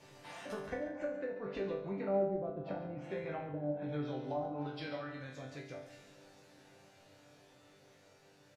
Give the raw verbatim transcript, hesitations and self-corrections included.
Prepare something for kids. Look, we can argue about the Chinese thing and all that, and there's a lot of legit arguments on TikTok.